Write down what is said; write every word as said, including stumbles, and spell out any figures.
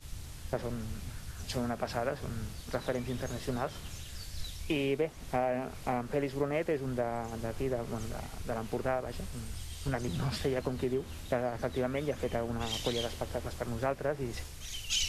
que són, són una passada, són referents internacionals. I bé, en Félix Brunet és un d'aquí, de, bueno, de, de l'Empordà, vaja, un, un amic nostre, ja com qui diu, que efectivament ja ha fet alguna colla d'espectacles per nosaltres i